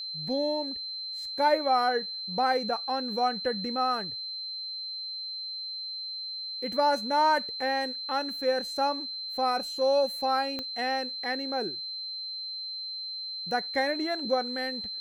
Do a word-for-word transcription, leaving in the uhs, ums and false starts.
boomed skyward by the unwanted demand. It was not an unfair sum for so fine an animal. The Canadian government